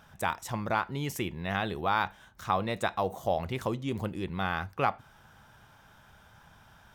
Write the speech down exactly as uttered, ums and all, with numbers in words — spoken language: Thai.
จะชำระหนี้สินนะฮะหรือว่าเขาเนี่ยจะเอาของที่เขายืมคนอื่นมากลับ